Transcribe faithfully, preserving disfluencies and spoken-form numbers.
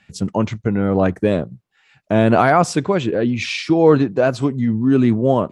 It's an entrepreneur like them. And I asked the question, are you sure that that's what you really want?